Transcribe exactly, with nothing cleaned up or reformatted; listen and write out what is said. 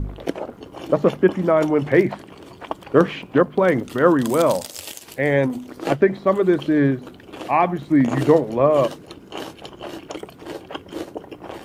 That's a fifty-nine win pace. They're they're playing very well, and I think some of this is obviously you don't love